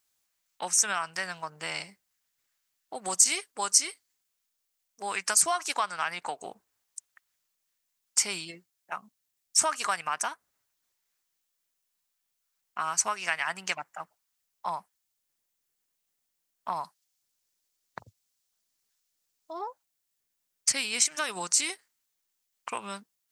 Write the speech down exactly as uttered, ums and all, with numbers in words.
없으면 안 되는 건데. 어, 뭐지? 뭐지? 뭐, 일단 소화기관은 아닐 거고. 제일 양. 소화기관이 맞아? 아, 소화기관이 아닌 게 맞다고. 어, 어. 어? 제이의 심장이 뭐지? 그러면